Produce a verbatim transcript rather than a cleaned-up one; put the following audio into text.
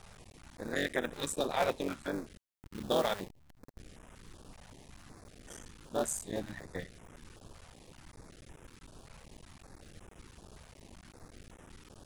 لان هي كانت اصلا قاعده طول الفيلم بتدور عليه. بس هي دي الحكايه.